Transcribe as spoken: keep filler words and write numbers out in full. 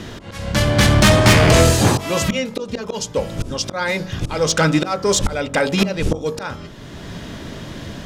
Los vientos de agosto nos traen a los candidatos a la alcaldía de Bogotá.